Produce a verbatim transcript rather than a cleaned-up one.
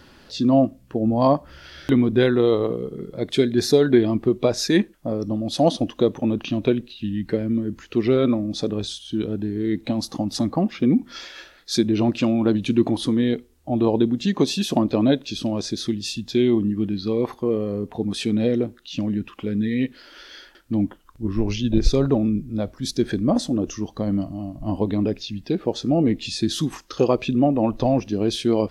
Sinon, pour moi, le modèle euh, actuel des soldes est un peu passé, euh, dans mon sens, en tout cas pour notre clientèle qui quand même est plutôt jeune, on s'adresse à des quinze à trente-cinq ans chez nous. C'est des gens qui ont l'habitude de consommer en dehors des boutiques aussi, sur Internet, qui sont assez sollicités au niveau des offres euh, promotionnelles, qui ont lieu toute l'année. Donc au jour J des soldes, on n'a plus cet effet de masse, on a toujours quand même un, un regain d'activité forcément, mais qui s'essouffle très rapidement dans le temps, je dirais, sur